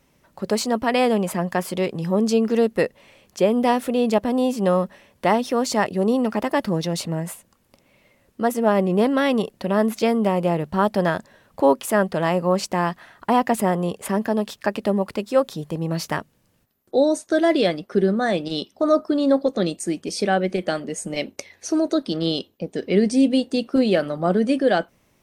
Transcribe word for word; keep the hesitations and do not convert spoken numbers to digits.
今年のパレードに参加する日本人グループ、ジェンダーフリージャパニーズの代表者よにんの方が登場します。まずはにねんまえにトランスジェンダーであるパートナー、コウキさんと来合した彩香さんに参加のきっかけと目的を聞いてみました。オーストラリアに来る前に、この国のことについて調べてたんですね。その時に、えっと、エルジービーティー クイアのマルディグラ